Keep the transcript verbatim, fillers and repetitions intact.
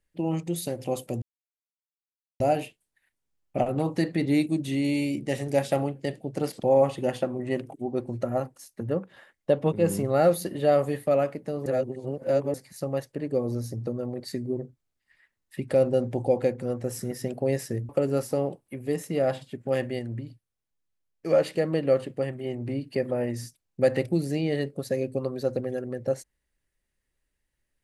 longe do centro a hospedagem, para não ter perigo de, de a gente gastar muito tempo com transporte, gastar muito dinheiro com Uber, com táxi, entendeu? Até porque, assim, Uhum. lá eu se- já ouvi falar que tem uns lugares que são mais perigosos, assim, então não é muito seguro ficar andando por qualquer canto, assim, sem conhecer. Localização e ver se acha, tipo, um Airbnb. Eu acho que é melhor, tipo, um Airbnb, que é mais... Vai ter cozinha, a gente consegue economizar também na alimentação.